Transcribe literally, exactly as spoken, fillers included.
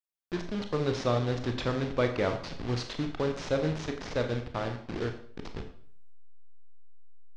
Distance from the Sun as determined by Gauss was two point seven six seven times the Earth's distance.